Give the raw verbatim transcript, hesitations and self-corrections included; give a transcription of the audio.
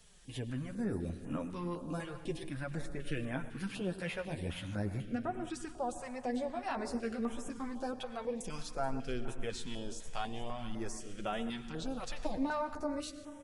Żeby nie było, no bo mają kiepskie zabezpieczenia, zawsze jakaś awaria się znajdzie. Na pewno wszyscy w Polsce i my także obawiamy się tego, bo wszyscy pamiętają Czarnobyl. Coś tam to jest bezpiecznie, jest tanio, jest wydajnie, także raczej tak. Mało kto myśli